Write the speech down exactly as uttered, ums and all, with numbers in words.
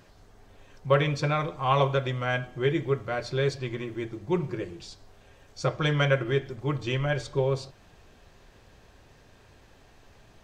But in general, all of them demand very good bachelor's degree with good grades, supplemented with good GMAT scores